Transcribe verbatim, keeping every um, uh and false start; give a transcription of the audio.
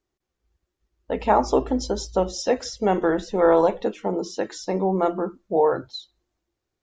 The council consists of six members who are elected from the six single-member wards.